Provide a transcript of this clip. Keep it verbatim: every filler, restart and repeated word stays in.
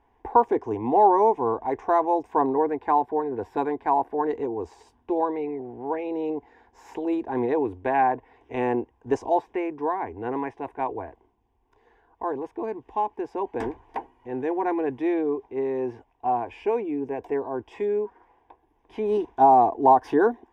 perfectly. Moreover, I traveled from Northern California to Southern California. It was storming, raining, sleet. I mean, it was bad. And this all stayed dry. None of my stuff got wet. All right, let's go ahead and pop this open. And then what I'm going to do is uh, show you that there are two key uh, locks here.